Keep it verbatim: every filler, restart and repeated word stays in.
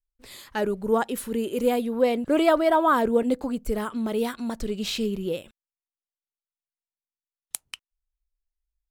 rungu rwa iburi rĩa U N rũrĩa wĩra waruo nĩ kũgitĩra marĩa matũrigicĩirie.